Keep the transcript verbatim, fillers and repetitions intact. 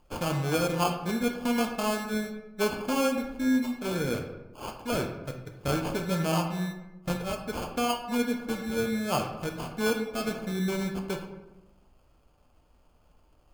Somewhere up in the Tomahawk was quite a huge earth, close at the base of the mountain, and at the spot where the figure in light had stood but a few minutes before.